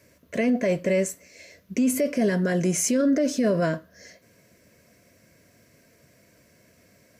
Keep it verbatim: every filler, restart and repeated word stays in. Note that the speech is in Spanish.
treinta y tres dice que la maldición de Jehová